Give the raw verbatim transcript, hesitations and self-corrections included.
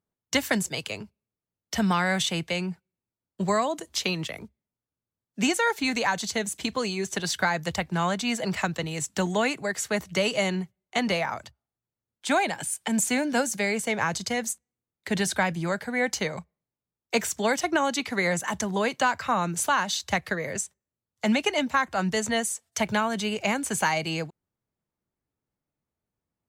difference making, tomorrow shaping, world changing. These are a few of the adjectives people use to describe the technologies and companies Deloitte works with day in and day out. Join us, and soon those very same adjectives could describe your career too. Explore technology careers at Deloitte.com slash tech careers and make an impact on business, technology, and society